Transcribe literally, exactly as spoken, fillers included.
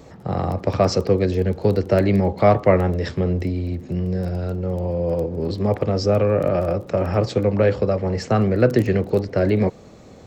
په خاصه توګه د جنکو د تعلیم او کار په اړه اندېښمن دي. نو زما په نظر تر هر څه لومړی خو د افغانستان ملت د جنکو د تعلیم